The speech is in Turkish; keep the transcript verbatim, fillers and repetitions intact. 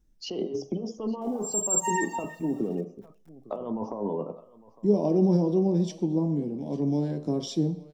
Şey, espresso mu abi yoksa farklı bir kapsül mü kullanıyorsun? Aroma falan olarak. Yok, aroma, aroma hiç kullanmıyorum. Aromaya karşıyım.